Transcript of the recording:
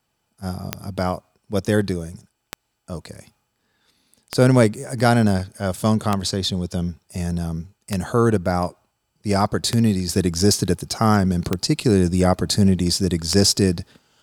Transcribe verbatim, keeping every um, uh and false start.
uh, about what they're doing. Okay. So anyway, I got in a, a phone conversation with them and um, and heard about the opportunities that existed at the time, and particularly the opportunities that existed